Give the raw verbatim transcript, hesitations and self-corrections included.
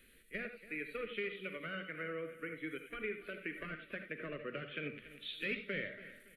Yes, the Association of American Railroads brings you the twentieth Century Fox Technicolor production, State Fair.